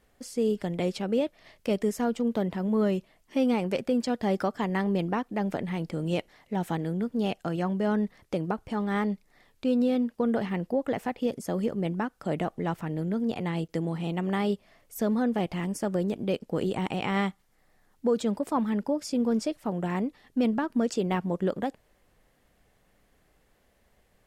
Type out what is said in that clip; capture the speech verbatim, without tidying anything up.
Xi gần đây cho biết, kể từ sau trung tuần tháng mười, hình ảnh vệ tinh cho thấy có khả năng miền Bắc đang vận hành thử nghiệm lò phản ứng nước nhẹ ở Yongbyon, tỉnh Bắc Pyongan. Tuy nhiên, quân đội Hàn Quốc lại phát hiện dấu hiệu miền Bắc khởi động lò phản ứng nước nhẹ này từ mùa hè năm nay, sớm hơn vài tháng so với nhận định của i a e a. Bộ trưởng Quốc phòng Hàn Quốc Shin Won-sik phỏng đoán miền Bắc mới chỉ nạp một lượng đất